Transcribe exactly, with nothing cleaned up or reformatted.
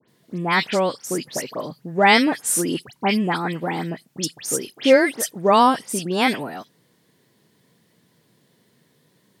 natural sleep cycle, R E M sleep, and non-R E M deep sleep. Here's raw C B N oil.